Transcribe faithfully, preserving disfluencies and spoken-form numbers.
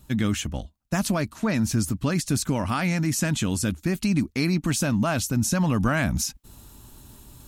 negotiable. That's why Quince is the place to score high-end essentials at fifty to eighty percent less than similar brands.